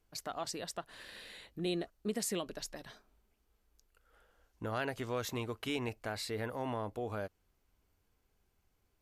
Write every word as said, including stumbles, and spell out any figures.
tästä asiasta, niin mitä silloin pitäisi tehdä? No ainakin voisi niinku kiinnittää siihen omaan puheen.